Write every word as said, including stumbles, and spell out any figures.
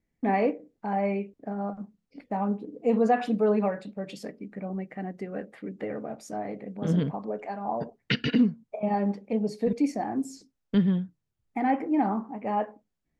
right? I uh, found it was actually really hard to purchase it. You could only kind of do it through their website. It wasn't mm-hmm. public at all. And it was fifty cents. Mm-hmm. And I, you know, I got